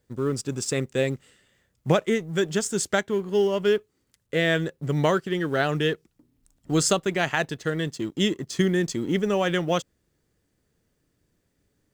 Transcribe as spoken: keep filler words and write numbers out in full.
Bruins did the same thing. But it, the, just the spectacle of it and the marketing around it was something I had to turn into, e- tune into, even though I didn't watch